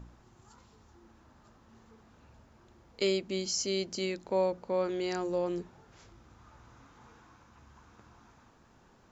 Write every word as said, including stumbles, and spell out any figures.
эй би си ди кокомелон